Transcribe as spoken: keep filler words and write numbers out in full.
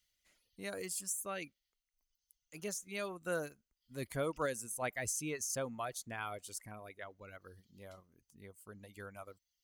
You know, it's just like, I guess, you know, the the Cobras, it's like I see it so much now. It's just kind of like, oh, whatever, you know, you know, for you're another